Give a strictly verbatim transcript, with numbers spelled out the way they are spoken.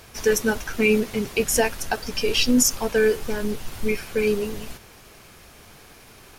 It does not claim any exact applications other than reframing.